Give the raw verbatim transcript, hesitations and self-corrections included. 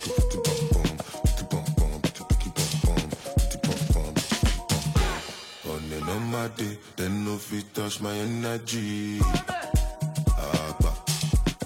On my day, then no fit touch my energy.